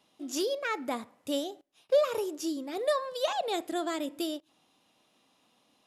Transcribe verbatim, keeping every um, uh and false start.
Gina da te? La regina non viene a trovare te.